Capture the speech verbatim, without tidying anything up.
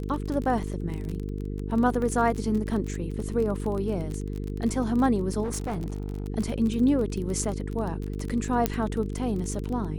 After the birth of Mary, her mother resided in the country for three or four years until her money was all spent and her ingenuity was set at work to contrive how to obtain a supply.